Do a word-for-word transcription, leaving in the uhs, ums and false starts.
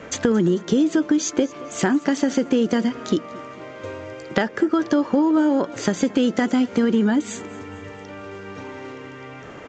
等に継続して参加させていただき、落語と法話をさせていただいております。